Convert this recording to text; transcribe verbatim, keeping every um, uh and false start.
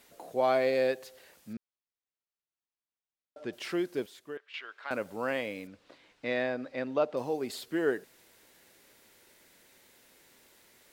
quiet, the truth of Scripture kind of reign, and, and let the Holy Spirit